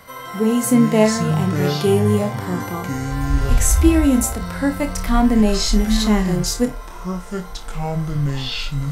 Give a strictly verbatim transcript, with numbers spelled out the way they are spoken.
Raisinberry and Regalia Purple. Experience the perfect combination of shadows with perfect combination